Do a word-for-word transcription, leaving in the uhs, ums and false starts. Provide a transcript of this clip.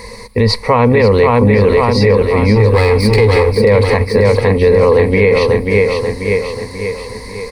It is primarily considered for use by scheduled air taxis and general aviation.